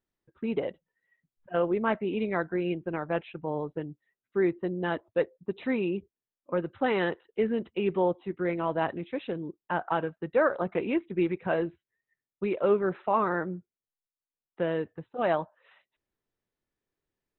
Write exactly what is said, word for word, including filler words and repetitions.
depleted. So we might be eating our greens and our vegetables and fruits and nuts, but the tree or the plant isn't able to bring all that nutrition out of the dirt like it used to be because we over farm the, the soil.